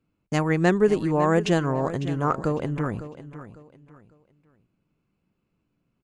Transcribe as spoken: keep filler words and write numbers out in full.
Now remember that you are a general and do not go and drink.